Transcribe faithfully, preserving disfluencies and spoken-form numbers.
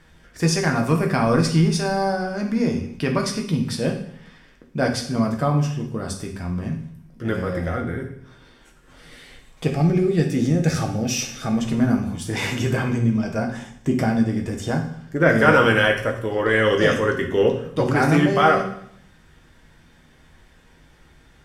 Χθες έκανα δώδεκα ώρες και γύρισα N B A και Bucks και Kings, ε. Εντάξει, πνευματικά όμως κουραστήκαμε. Πνευματικά, ε, ναι. Και πάμε λίγο γιατί γίνεται χαμός. Χαμός και εμένα μου έχουν στείλει και τα μηνύματα. Τι κάνετε και τέτοια. Κοιτάξτε, ε, κάναμε ένα έκτακτο, ωραίο, διαφορετικό. Ε, το κάναμε. Πάρα...